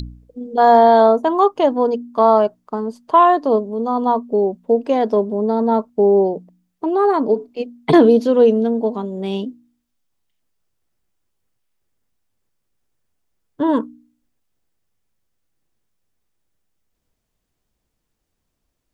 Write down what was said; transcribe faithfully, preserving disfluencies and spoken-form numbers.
근데 생각해보니까 약간 스타일도 무난하고, 보기에도 무난하고, 편안한 옷 입- 위주로 입는 것 같네. 응,